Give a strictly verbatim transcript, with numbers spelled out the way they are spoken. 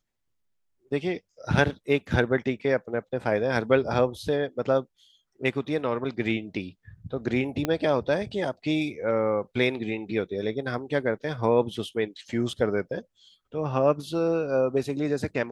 देखिए, हर एक herbal tea के अपने अपने फायदे हैं। हर्बल हर्ब से मतलब एक होती है नॉर्मल ग्रीन टी। तो ग्रीन टी में क्या होता है कि आपकी प्लेन ग्रीन टी होती है, लेकिन हम क्या करते हैं, हर्ब्स उसमें इन्फ्यूज कर देते हैं। तो हर्ब्स बेसिकली जैसे